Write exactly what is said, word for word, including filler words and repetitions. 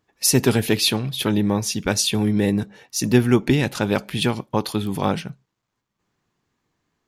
Cette réflexion sur l'émancipation humaine s'est développée à travers plusieurs autres ouvrages.